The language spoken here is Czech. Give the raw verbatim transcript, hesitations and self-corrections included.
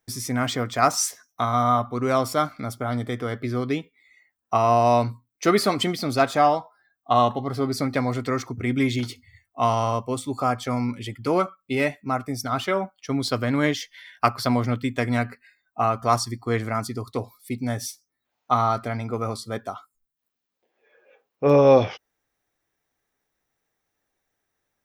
si si našiel čas a podujal sa na správanie tejto epizódy. Uh, čo by som, čím by som začal, uh, poprosil by som ťa možno trošku priblížiť uh, poslucháčom, že kto je Martin Snašel, čomu sa venuješ, ako sa možno ty tak nejak uh, klasifikuješ v rámci tohto fitness a tréningového sveta. Uh,